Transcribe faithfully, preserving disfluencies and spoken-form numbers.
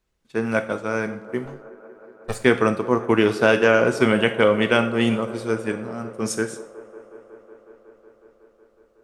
en la casa de mi primo. Es que de pronto por curiosidad ya se me haya quedado mirando y no quiso decir nada, entonces